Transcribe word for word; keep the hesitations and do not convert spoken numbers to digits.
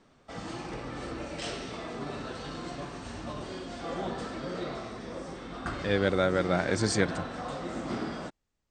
Es verdad, es verdad, eso es cierto.